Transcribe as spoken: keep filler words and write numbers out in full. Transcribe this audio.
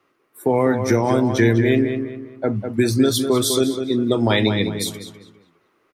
for John Jermyn, a businessperson in the mining industry.